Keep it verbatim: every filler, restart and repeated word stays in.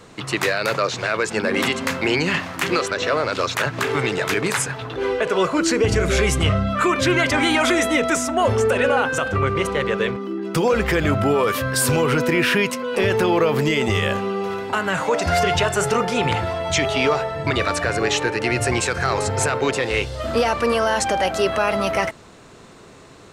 Тебя она должна возненавидеть. Меня? Но сначала она должна в меня влюбиться. Это был худший вечер в жизни. Худший вечер в ее жизни. Ты смог, старина. Завтра мы вместе обедаем. Только любовь сможет решить это уравнение. Она хочет встречаться с другими. Чутье мне подсказывает, что эта девица несет хаос. Забудь о ней. Я поняла, что такие парни, как